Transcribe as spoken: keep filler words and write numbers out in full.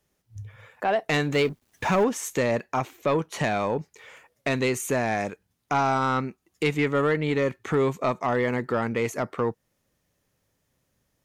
Got it. And they posted a photo, and they said, um, if you've ever needed proof of Ariana Grande's appropriate